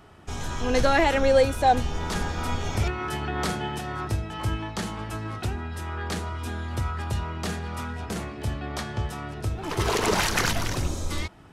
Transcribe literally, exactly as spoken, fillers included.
I'm gonna go ahead and release them.